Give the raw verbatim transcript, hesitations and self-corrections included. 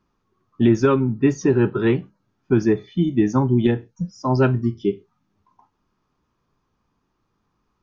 Les hommes décérébrés faisaient fi des andouillettes sans abdiquer.